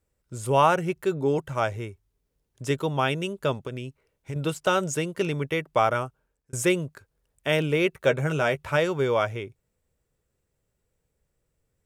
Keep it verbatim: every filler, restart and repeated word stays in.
ज़्वार हिकु ॻोठु आहे जेको mining company Hindustan zinc limited पारां ज़िन्क ऐं लेड कढणु लाइ ठाहियो वियो आहे।